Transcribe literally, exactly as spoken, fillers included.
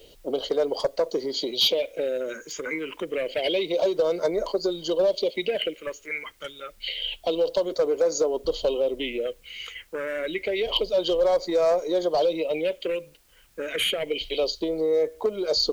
ومن خلال مخططه في إنشاء إسرائيل الكبرى، فعليه أيضا أن يأخذ الجغرافيا في داخل فلسطين المحتلة المرتبطة بغزة والضفة الغربية، ولكي يأخذ الجغرافيا يجب عليه أن يطرد الشعب الفلسطيني كل السكان